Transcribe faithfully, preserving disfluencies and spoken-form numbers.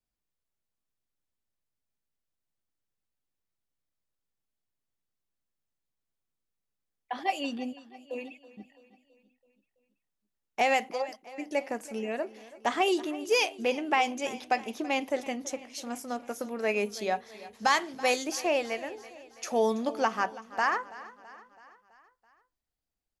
Daha ilginç söyleyeyim mi? Evet, buna kesinlikle katılıyorum. Daha ilginci benim bence iki, bak iki mentalitenin çakışması noktası burada geçiyor. Ben belli şeylerin çoğunlukla hatta